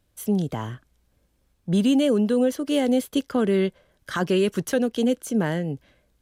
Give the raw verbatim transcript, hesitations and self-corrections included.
씁니다. 미리네 운동을 소개하는 스티커를 가게에 붙여놓긴 했지만